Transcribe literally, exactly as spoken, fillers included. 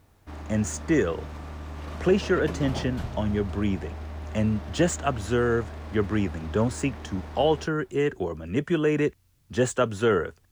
And still, place your attention on your breathing and just observe your breathing. Don't seek to alter it or manipulate it. Just observe.